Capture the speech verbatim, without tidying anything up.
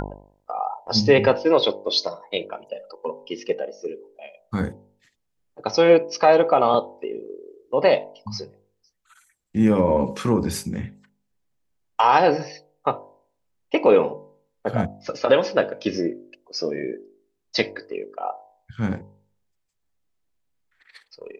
か、生活のちょっとした変化みたいなところを気づけたりするので、はい。なんかそういう使えるかなっていうので、結構する。いやー、プロですね。あーあ、結構でも、なんか、はい。さ、されますなんか気づい、結構そういうチェックっていうか、はい。そういう